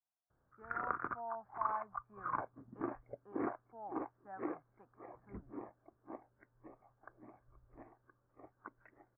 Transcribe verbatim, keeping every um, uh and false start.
zero four five zero eight eight four seven six three.